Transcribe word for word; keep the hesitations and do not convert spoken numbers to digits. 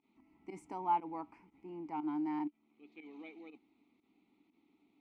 there's still a lot of work being done on that. Let's say we're right where the